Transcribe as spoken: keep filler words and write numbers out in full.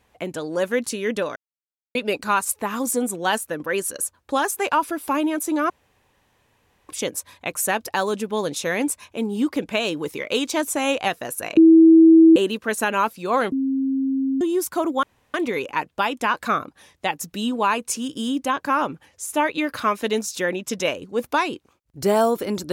and delivered to your door. Treatment costs thousands less than braces. Plus, they offer financing options, accept eligible insurance, and you can pay with your H S A F S A. eighty percent off your use code WONDERY at byte dot com. That's B Y T E dot com. Start your confidence journey today with Byte. Delve into the